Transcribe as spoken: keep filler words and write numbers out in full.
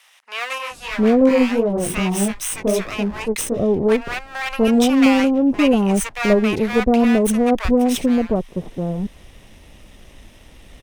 Nearly a year went by, so from six to eight weeks, when one morning in July, Lady Isabel made her appearance in the breakfast room.